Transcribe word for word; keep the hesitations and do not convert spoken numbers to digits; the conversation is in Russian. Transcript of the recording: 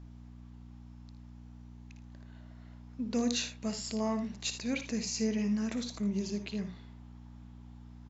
дочь посла четвертая серия на русском языке